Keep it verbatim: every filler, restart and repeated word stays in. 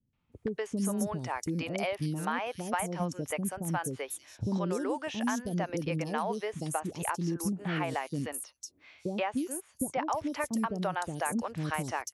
Bis zum Montag, den elften Mai zweitausendsechsundzwanzig, chronologisch an, damit ihr genau wisst, was die absoluten Highlights sind. Erstens der Auftakt am Donnerstag und Freitag.